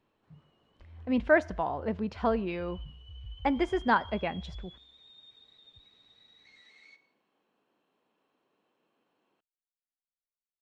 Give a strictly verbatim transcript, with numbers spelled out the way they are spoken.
I mean, first of all, if we tell you, and this is not, again, just